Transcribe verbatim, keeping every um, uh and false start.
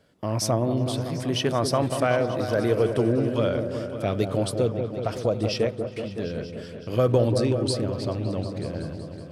ensemble, se réfléchir ensemble, faire des allers-retours, euh, faire des constats parfois d'échecs, puis de rebondir aussi ensemble. Donc, euh,